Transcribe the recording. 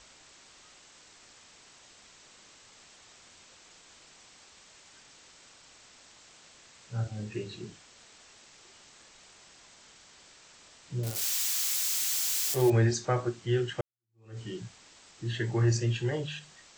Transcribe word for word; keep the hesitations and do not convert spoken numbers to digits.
慢慢变形。Não. Oh, mas esse papo aqui eu te falei que ele chegou recentemente.